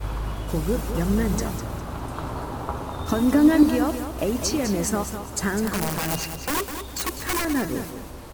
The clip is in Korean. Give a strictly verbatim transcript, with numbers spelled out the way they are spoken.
고급 명란젓. 건강한 기업 에이치엠에서 장 건강식품 속 하나 하루.